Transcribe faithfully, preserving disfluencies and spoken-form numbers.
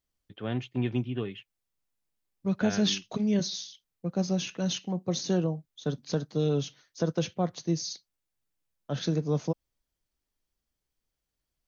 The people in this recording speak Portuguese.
oito anos, tinha vinte e dois. Por acaso acho Um, que conheço. Por acaso acho, acho que me apareceram certo- certas, certas partes disso. Acho que sei do que estás a falar.